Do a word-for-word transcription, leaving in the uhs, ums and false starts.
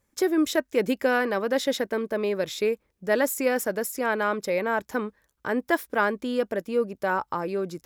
पञ्चविंशत्यधिक नवदशशतं तमे वर्षे दलस्य सदस्यानां चयनार्थम् अन्तःप्रान्तीयप्रतियोगिता आयोजिता।